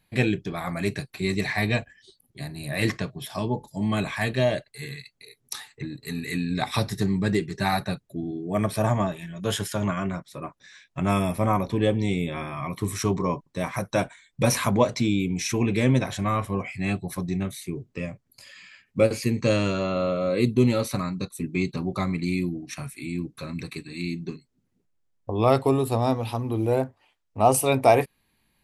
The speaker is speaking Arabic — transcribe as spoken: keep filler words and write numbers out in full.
اللي بتبقى عملتك هي دي الحاجة. يعني عيلتك واصحابك هم الحاجة آه، ال- ال- اللي حطت المبادئ بتاعتك و... وانا بصراحة ما يعني ما اقدرش استغنى عنها بصراحة. انا فانا على طول يا ابني آه، على طول في شبرا بتاع حتى بسحب وقتي من الشغل جامد عشان اعرف اروح هناك وافضي نفسي وبتاع. بس انت ايه الدنيا اصلا عندك في البيت؟ ابوك عامل ايه ومش عارف ايه والكلام ده كده؟ ايه الدنيا؟ والله كله تمام الحمد لله. انا اصلا انت عارف